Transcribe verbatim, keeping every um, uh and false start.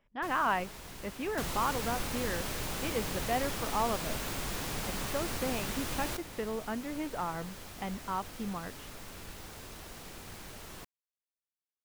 Not I. If you are bottled up here, it is the better for all of us." And so saying, he tucked his fiddle under his arm, and off he marched.